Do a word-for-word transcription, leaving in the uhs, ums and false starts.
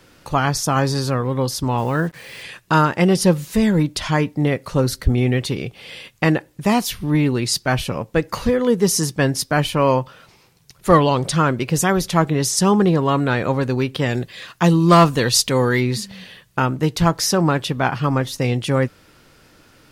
class sizes are a little smaller. Uh, and it's a very tight-knit, close community. And that's really special. But clearly this has been special for a long time, because I was talking to so many alumni over the weekend. I love their stories. Um, they talk so much about how much they enjoy